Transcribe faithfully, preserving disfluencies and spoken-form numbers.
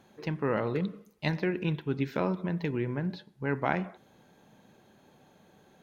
temporarily entered into a development agreement whereby